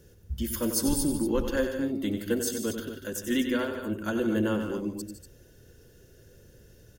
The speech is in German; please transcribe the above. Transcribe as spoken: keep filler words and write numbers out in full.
Die Franzosen beurteilten den Grenzübertritt als illegal und alle Männer wurden